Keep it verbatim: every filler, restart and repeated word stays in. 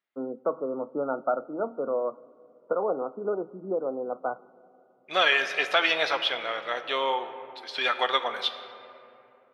un toque de emoción al partido, pero, pero bueno, así lo decidieron en La Paz. No, es, está bien esa opción, la verdad, yo estoy de acuerdo con eso.